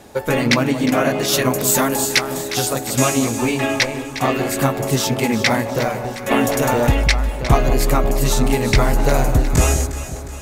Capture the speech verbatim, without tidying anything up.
If it ain't money, you know that this shit don't concern us. Just like this money and weed, all of this competition getting burnt up, burnt up. All of this competition getting burnt up.